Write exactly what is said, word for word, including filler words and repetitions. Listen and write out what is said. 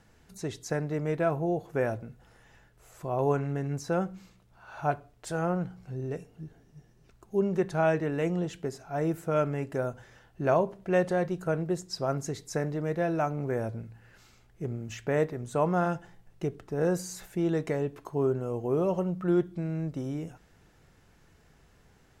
fünfzig Zentimeter hoch werden. Frauenminze hat äh, ungeteilte, länglich bis eiförmige Laubblätter, die können bis zwanzig Zentimeter lang werden. Im Spät im Sommer gibt es viele gelbgrüne Röhrenblüten, die